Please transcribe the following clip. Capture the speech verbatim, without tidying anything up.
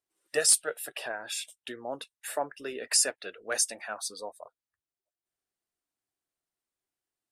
Desperate for cash, Dumont promptly accepted Westinghouse's offer.